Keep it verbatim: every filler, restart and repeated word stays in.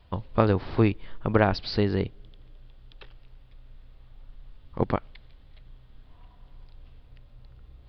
Bom, valeu, fui. Abraço pra vocês aí. Opa.